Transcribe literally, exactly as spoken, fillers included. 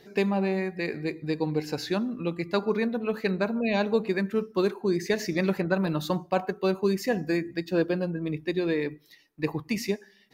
tema de, de, de, de conversación, lo que está ocurriendo en los gendarmes es algo que dentro del Poder Judicial, si bien los gendarmes no son parte del Poder Judicial, de, de hecho dependen del Ministerio de, de Justicia,